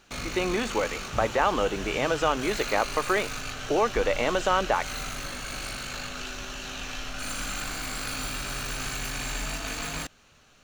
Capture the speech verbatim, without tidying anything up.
Anything newsworthy by downloading the Amazon Music app for free, or go to Amazon dot com.